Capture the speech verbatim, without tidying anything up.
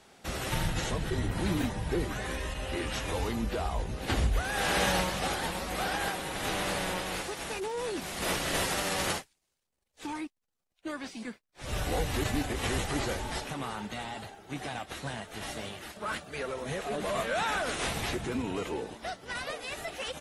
Something really big is going down. What's their name? Sorry, nervous here. Walt Disney Pictures presents. Come on, Dad. We've got a planet to save. Rock me a little hip. Chicken Little.